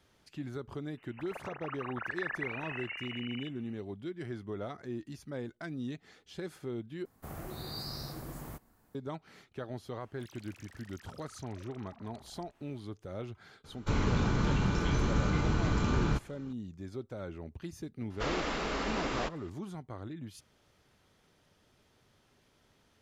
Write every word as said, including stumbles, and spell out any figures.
qu'ils apprenaient que deux frappes à Beyrouth et à Téhéran avaient éliminé le numéro deux du Hezbollah et Ismaël Haniyeh, chef du... car on se rappelle que depuis plus de trois cents jours maintenant, cent onze otages sont encore les familles des otages ont pris cette nouvelle. On en parle, vous en parlez, Lucie.